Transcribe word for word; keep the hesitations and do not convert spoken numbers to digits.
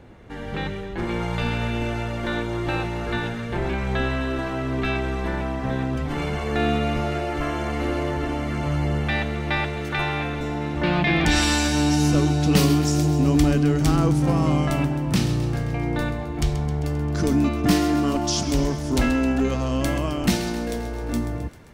Couldn't be much more from the heart.